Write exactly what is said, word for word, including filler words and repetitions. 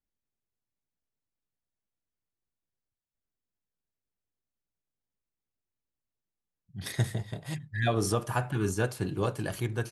لا بالظبط، حتى بالذات في الوقت الاخير ده